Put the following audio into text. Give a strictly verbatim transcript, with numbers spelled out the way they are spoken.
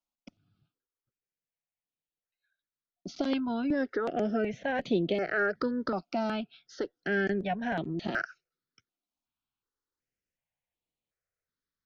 細妹約左我去沙田嘅亞公角街食晏飲下午茶